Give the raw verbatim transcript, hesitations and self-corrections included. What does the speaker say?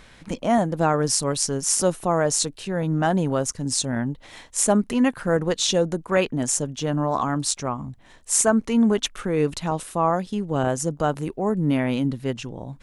the end of our resources so far as securing money was concerned, something occurred which showed the greatness of General Armstrong, something which proved how far he was above the ordinary individual.